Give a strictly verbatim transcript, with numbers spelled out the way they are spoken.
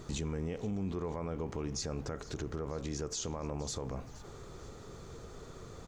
Widzimy nieumundurowanego policjanta, który prowadzi zatrzymaną osobę.